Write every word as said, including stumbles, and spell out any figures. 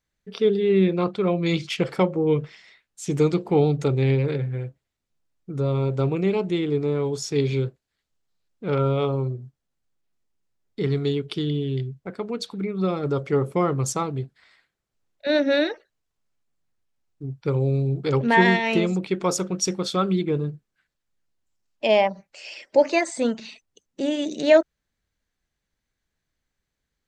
que ele naturalmente acabou se dando conta, né, é, da, da maneira dele, né? Ou seja, ah, ele meio que acabou descobrindo da, da pior forma, sabe? Uhum. Então, é o que eu Mas temo que possa acontecer com a sua amiga, né? é, porque assim, e, e eu